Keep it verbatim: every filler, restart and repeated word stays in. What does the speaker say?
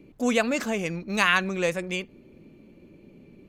กูยังไม่เคยเห็นงานมึงเลยสักนิด